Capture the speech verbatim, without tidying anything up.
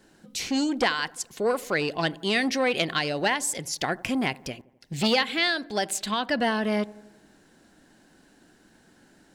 Two dots for free on Android and iOS and start connecting. Via Hemp, let's talk about it.